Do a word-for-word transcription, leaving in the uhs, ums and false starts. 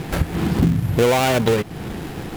reliably.